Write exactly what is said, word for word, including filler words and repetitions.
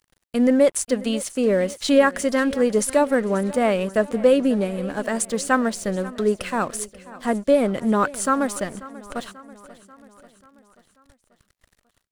In the midst of these fears, she accidentally discovered one day that the baby name of Esther Summerson of Bleak House had been not Summerson, but